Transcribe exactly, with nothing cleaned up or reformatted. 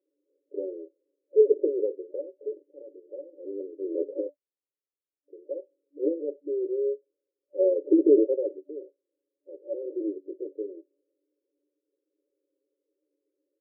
그런 핸드폰이라든가 컴퓨터라든가 아니면 무슨 뭐 전화라든가 이런 것들을 어, 분석을 해가지고 어, 사람들이 이렇게 조금